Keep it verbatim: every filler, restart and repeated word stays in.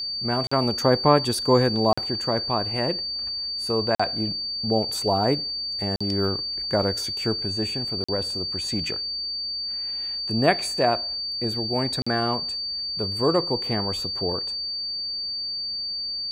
Mount it on the tripod. Just go ahead and lock your tripod head so that you won't slide and you've got a secure position for the rest of the procedure. The next step is we're going to mount the vertical camera support